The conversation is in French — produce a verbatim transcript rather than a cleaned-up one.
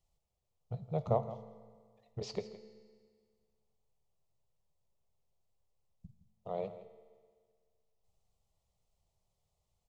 Ouais, d'accord. Mais ce que... Ouais.